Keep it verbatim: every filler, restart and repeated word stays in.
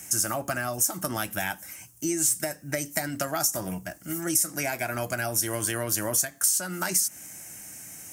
is an Open L, something like that, is that they tend to rust a little bit. And recently I got an Open L zero zero zero six, and nice